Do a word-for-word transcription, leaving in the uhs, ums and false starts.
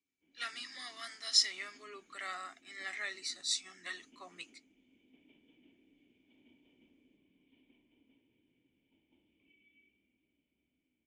La misma banda se vio involucrada en la realización del cómic.